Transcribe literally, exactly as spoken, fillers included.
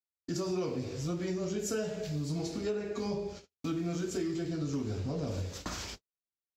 I co zrobi? Zrobi nożyce, zmostuje lekko, zrobi nożyce i ucieknie do żółwia. No dawaj.